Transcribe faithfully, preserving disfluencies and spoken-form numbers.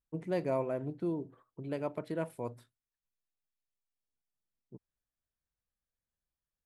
Muito legal lá, é muito, muito legal para tirar foto.